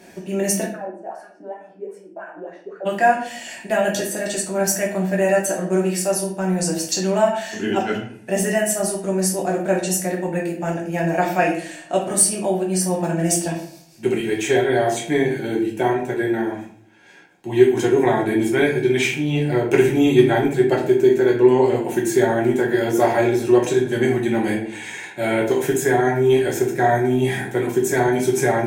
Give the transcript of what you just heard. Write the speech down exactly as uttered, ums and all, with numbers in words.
ministr práce a sociálních věcí pan Aleš Tuchelka, dále předseda Českomoravské konfederace odborových svazů pan Josef Středula a prezident Svazu průmyslu a dopravy České republiky pan Jan Rafaj. Prosím o úvodní slovo pana ministra. Dobrý večer, já všechny vítám tady na půdě úřadu vlády. My jsme dnešní první jednání tripartity, které bylo oficiální, tak zahájili zhruba před dvěmi hodinami. To oficiální setkání, ten oficiální sociální